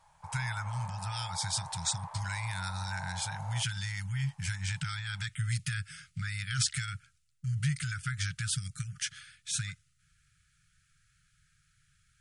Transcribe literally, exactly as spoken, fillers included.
Le monde va dire, ah, c'est ça, son poulain. Euh, oui, je l'ai, oui, j'ai, j'ai travaillé avec huit ans, mais il reste que, oublie que le fait que j'étais son coach, c'est